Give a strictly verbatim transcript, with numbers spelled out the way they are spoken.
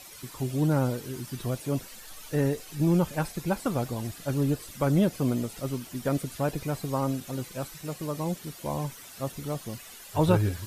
Corona-Situation äh, nur noch erste Klasse-Waggons. Also jetzt bei mir zumindest. Also die ganze zweite Klasse waren alles erste Klasse-Waggons, das war erste Klasse. Außer,